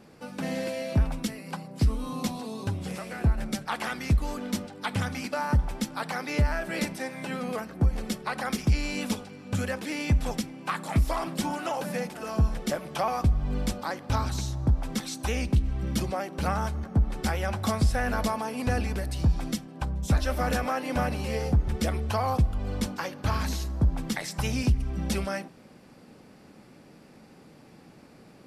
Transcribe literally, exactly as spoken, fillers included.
I can be good, I can be bad, I can be everything you want. I can be evil to the people, I conform to no fake love. Them talk, I pass, I stick to my plan. I am concerned about my inner liberty, searching for the money, money, yeah. Them talk, I pass, I stick to my